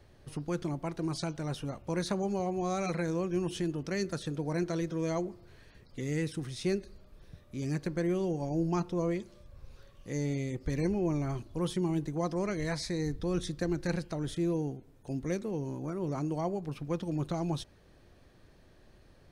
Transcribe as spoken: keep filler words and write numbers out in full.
Por supuesto, en la parte más alta de la ciudad. Por esa bomba vamos a dar alrededor de unos ciento treinta, ciento cuarenta litros de agua, que es suficiente. Y en este periodo aún más todavía. Eh, esperemos en las próximas veinticuatro horas que ya se, todo el sistema esté restablecido completo, bueno, dando agua, por supuesto, como estábamos haciendo.